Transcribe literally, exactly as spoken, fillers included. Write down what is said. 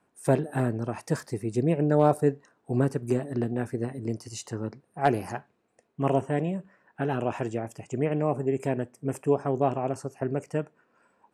فالآن راح تختفي جميع النوافذ وما تبقى إلا النافذة اللي أنت تشتغل عليها. مرة ثانية، الآن راح أرجع أفتح جميع النوافذ اللي كانت مفتوحة وظاهرة على سطح المكتب،